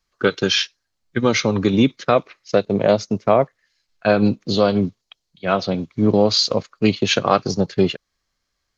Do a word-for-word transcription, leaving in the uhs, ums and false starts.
göttisch immer schon geliebt habe, seit dem ersten Tag. Ähm, so ein, ja, so ein Gyros auf griechische Art ist natürlich